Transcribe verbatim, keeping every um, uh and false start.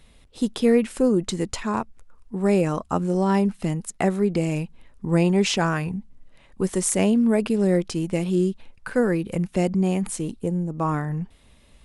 He carried food to the top rail of the line fence every day, rain or shine, with the same regularity that he curried and fed Nancy in the barn.